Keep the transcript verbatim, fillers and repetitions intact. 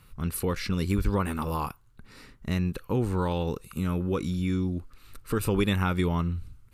unfortunately. He was running a lot. And overall, you know, what you... First of all, we didn't have you on